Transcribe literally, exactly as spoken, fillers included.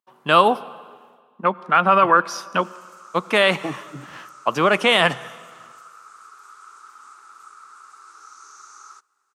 No? Nope, not how that works. Nope. Okay. I'll do what I can.